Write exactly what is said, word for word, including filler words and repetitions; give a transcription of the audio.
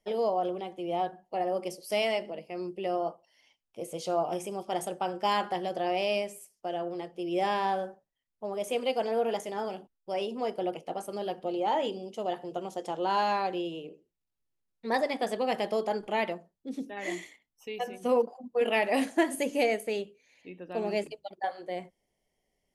algo o alguna actividad por algo que sucede, por ejemplo, qué sé yo, hicimos para hacer pancartas la otra vez, para una actividad, como que siempre con algo relacionado con el judaísmo y con lo que está pasando en la actualidad y mucho para juntarnos a charlar y más en estas épocas está todo tan raro. Claro, sí, Está sí, todo muy raro, así que sí, sí, como que es totalmente. importante.